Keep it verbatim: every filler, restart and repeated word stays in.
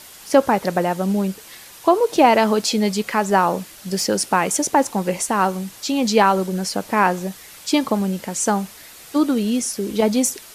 Seu pai trabalhava muito? Como que era a rotina de casal dos seus pais? Seus pais conversavam? Tinha diálogo na sua casa? Tinha comunicação? Tudo isso já diz